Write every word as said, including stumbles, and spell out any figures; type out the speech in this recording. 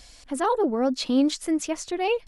Has all the world changed since yesterday?